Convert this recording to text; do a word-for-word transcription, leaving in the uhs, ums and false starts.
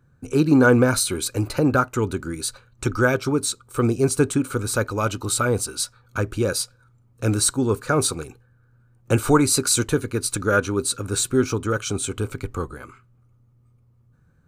eighty-nine master's and ten doctoral degrees to graduates from the Institute for the Psychological Sciences, I P S, and the School of Counseling, and forty-six certificates to graduates of the Spiritual Direction Certificate Program.